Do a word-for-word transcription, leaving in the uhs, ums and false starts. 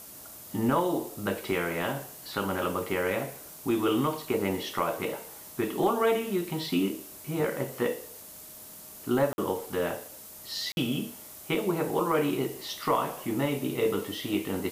no bacteria, Salmonella bacteria, we will not get any stripe here. But already you can see here at the level of the C, here we have already a stripe. You may be able to see it in this